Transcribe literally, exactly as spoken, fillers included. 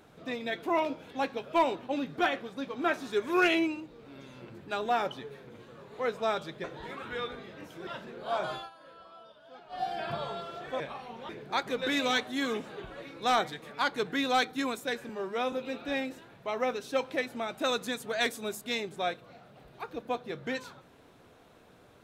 Thing that chrome like a phone, only backwards, leave a message and ring. Mm. Now Logic, where's Logic at? In the building. Uh, I could be like you, Logic. I could be like you and say some irrelevant things, but I'd rather showcase my intelligence with excellent schemes like, I could fuck your bitch